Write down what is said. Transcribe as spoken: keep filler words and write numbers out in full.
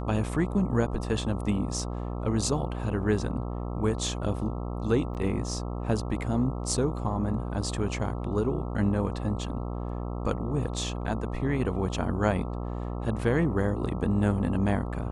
By a frequent repetition of these, a result had arisen, which, of late days, has become so common as to attract little or no attention, but which, at the period of which I write, had very rarely been known in America.